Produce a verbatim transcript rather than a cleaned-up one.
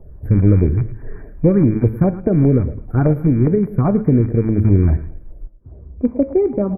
சொல்லுள்ளது. இந்த சட்ட மூலம் அரசு எதை சாதிக்க நிற்கிறது? To secure job